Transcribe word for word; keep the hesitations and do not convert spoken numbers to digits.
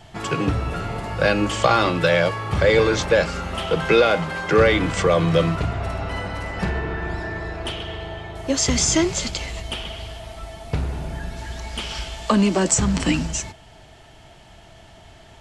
Then found there, pale as death, the blood drained from them. You're so sensitive. Only about some things.